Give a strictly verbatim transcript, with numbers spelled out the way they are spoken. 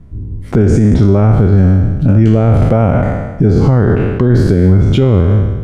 They seemed to laugh at him, and he laughed back, his heart bursting with joy.